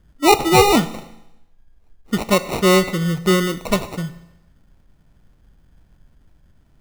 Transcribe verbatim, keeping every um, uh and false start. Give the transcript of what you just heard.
What's wrong? He stopped short in his vehement question.